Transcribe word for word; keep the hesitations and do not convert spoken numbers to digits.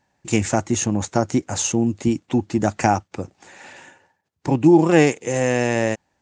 che infatti sono stati assunti tutti da Cap. Produrre eh,